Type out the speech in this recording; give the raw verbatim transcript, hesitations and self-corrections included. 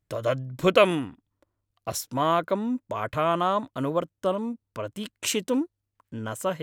तदद्भुतम्! अस्माकं पाठानाम् अनुवर्तनं प्रतीक्षितुं न सहे।